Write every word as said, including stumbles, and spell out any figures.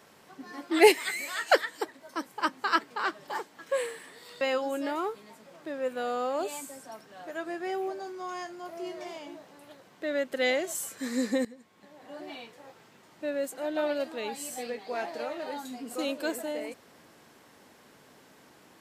Bebé uno, bebé dos, pero bebé uno no, no tiene. Bebé tres. Bebés all over the place. Bebé cuatro, bebé cinco, seis.